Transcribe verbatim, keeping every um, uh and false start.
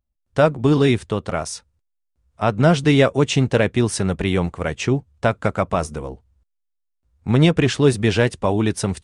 Так было и в тот раз. Однажды я очень торопился на прием к врачу, так как опаздывал. Мне пришлось бежать по улицам в